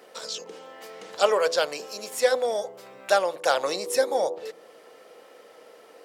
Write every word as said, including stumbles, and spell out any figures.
Allora Gianni, iniziamo da lontano, iniziamo